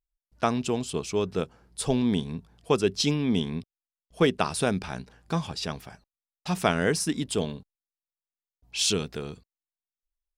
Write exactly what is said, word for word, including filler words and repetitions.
当中所说的聪明或者精明、会打算盘，刚好相反，它反而是一种舍得，